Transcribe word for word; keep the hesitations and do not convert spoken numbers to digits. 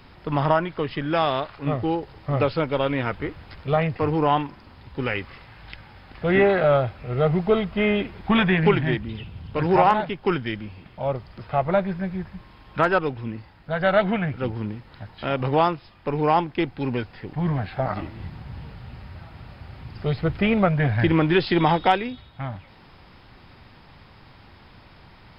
तो महारानी कौशल्या उनको हाँ, दर्शन कराने यहाँ पे लाई प्रभु राम को लाई थी। तो ये रघुकुल की कुल देवी कुल देवी है, प्रभु राम की कुल देवी है। और स्थापना किसने की थी? राजा रघु ने। राजा रघु ने रघु ने अच्छा। भगवान प्रभु राम के पूर्वज थे। पूर्वज हाँ। तो इसमें तीन मंदिर हैं। तीन मंदिर, श्री महाकाली हाँ।